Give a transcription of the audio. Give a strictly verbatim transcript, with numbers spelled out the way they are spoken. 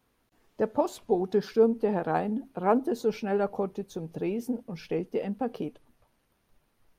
Der Postbote stürmte herein, rannte so schnell er konnte zum Tresen und stellte ein Paket ab.